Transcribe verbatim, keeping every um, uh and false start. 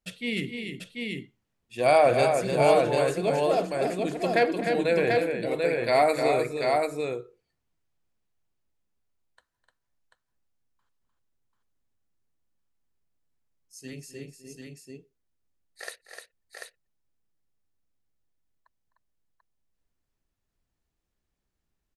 Acho que, acho que já, já desenrola demais. Eu gosto mais. Eu gosto de tocar é muito bom, né, velho? Né, em casa, em casa. Sim, sim, sim, sim, sim.